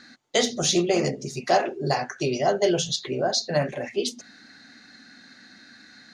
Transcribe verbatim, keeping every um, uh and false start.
es posible identificar la actividad de los escribas en el registro.